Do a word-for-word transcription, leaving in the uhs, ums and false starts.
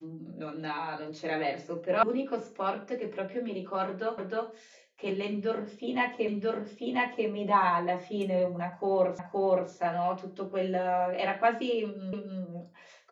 mhmm, non non c'era verso, però l'unico sport che proprio mi ricordo che l'endorfina che endorfina che mi dà alla fine una corsa corsa, no, tutto quel era quasi, mhmm,